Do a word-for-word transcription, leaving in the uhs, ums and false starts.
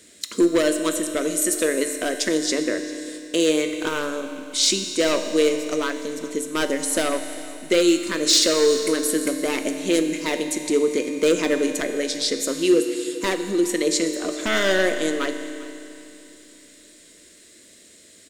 who was once his brother. His sister is uh, transgender, and um, she dealt with a lot of things with his mother. So they kind of showed glimpses of that and him having to deal with it, and they had a really tight relationship. So he was having hallucinations of her and like